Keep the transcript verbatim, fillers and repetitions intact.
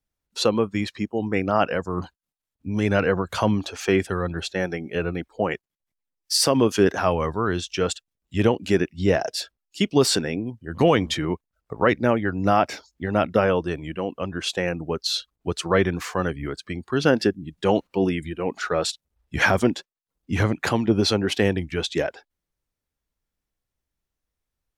some of these people may not ever may not ever come to faith or understanding at any point. Some of it, however, is just you don't get it yet. Keep listening. You're going to, but right now you're not you're not dialed in. You don't understand what's what's right in front of you. It's being presented, and you don't believe, you don't trust. You haven't you haven't come to this understanding just yet.